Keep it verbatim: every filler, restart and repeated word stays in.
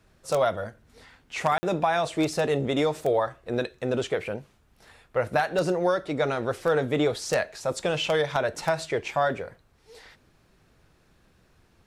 whatsoever, try the BIOS reset in video four in the, in the description. But if that doesn't work, you're going to refer to video six. That's going to show you how to test your charger.